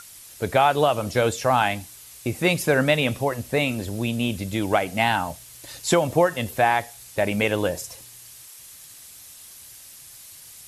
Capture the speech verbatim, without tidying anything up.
But God love him, Joe's trying. He thinks there are many important things we need to do right now. So important, in fact, that he made a list.